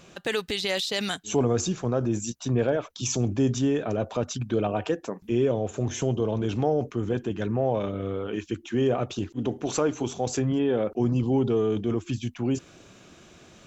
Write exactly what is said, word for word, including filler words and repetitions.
Appel au P G H M. Sur le massif, on a des itinéraires qui sont dédiés à la pratique de la raquette et en fonction de l'enneigement, peuvent être également euh, effectués à pied. Donc pour ça, il faut se renseigner euh, au niveau de, de l'Office du tourisme.